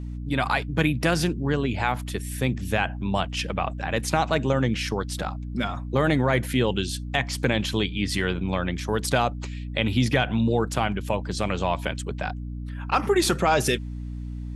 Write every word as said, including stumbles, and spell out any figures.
you know, I but he doesn't really have to think that much about that. It's not like learning shortstop. No. Learning right field is exponentially easier than learning shortstop, and he's got more time to focus on his offense with that. I'm pretty surprised that